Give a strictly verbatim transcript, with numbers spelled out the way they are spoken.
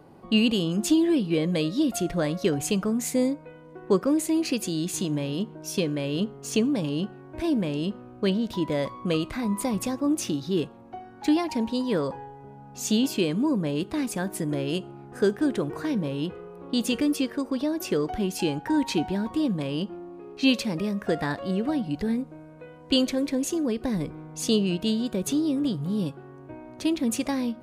榆林金瑞源煤业集团有限公司，我公司是集洗煤、选煤、型煤、配煤为一体的煤炭再加工企业，主要产品有洗选木煤大小子煤和各种快煤，以及根据客户要求配选各指标电煤，日产量可达一万余吨。秉承诚信为本、信誉第一的经营理念，真诚期待